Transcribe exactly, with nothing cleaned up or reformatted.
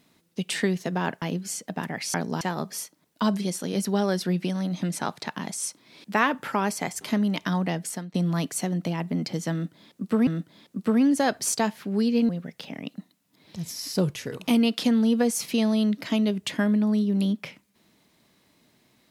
the truth about lives, about ourselves, obviously, as well as revealing himself to us. That process coming out of something like Seventh-day Adventism bring, brings up stuff we didn't we were carrying. That's so true. And it can leave us feeling kind of terminally unique.